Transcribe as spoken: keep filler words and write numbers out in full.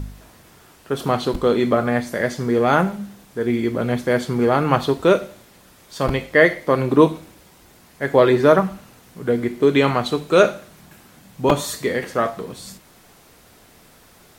Terus masuk ke Ibanez T S sembilan. Dari Ibanez T S sembilan masuk ke Sonic Cake Tone Group Equalizer. Udah gitu dia masuk ke Boss G X seratus.